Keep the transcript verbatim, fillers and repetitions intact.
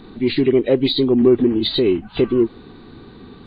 be shooting in every single movement you see, keeping